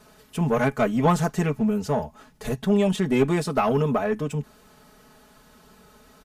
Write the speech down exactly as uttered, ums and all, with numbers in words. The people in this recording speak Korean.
좀 뭐랄까 이번 사태를 보면서 대통령실 내부에서 나오는 말도 좀